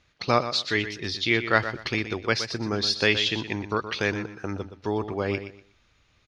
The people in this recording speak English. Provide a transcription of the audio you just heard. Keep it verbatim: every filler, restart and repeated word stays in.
Clark Street is geographically the westernmost station in Brooklyn and the Broadway